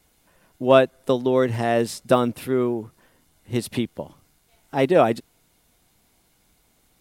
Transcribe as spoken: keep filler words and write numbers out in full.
what the Lord has done through his people. I do. I